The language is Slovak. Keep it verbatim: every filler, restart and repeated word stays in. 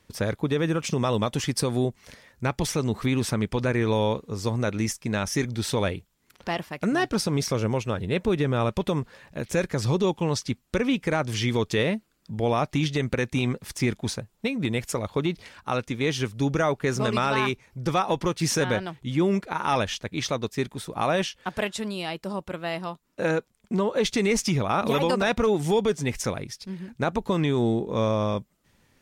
dcérku deväťročnú malú Matušicovú. Na poslednú chvíľu sa mi podarilo zohnať lístky na Cirque du Soleil. Perfektne. Najprv som myslel, že možno ani nepôjdeme, ale potom dcérka z hodou okolností prvýkrát v živote bola týždeň predtým v cirkuse. Nikdy nechcela chodiť, ale ty vieš, že v Dúbravke sme Boli mali dva. dva oproti sebe. Áno. Jung a Aleš. Tak išla do cirkusu Aleš. A prečo nie aj toho prvého? E, no ešte nestihla, ja, lebo najprv vôbec nechcela ísť. Mm-hmm. Napokon ju... E,